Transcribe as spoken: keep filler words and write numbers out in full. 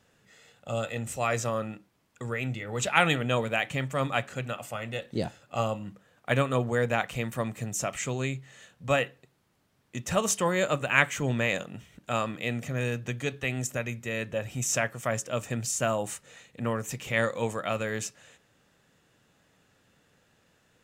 uh, and flies on a reindeer, which I don't even know where that came from. I could not find it. Yeah. Um, I don't know where that came from conceptually, but it tell the story of the actual man um, and kind of the good things that he did, that he sacrificed of himself in order to care over others.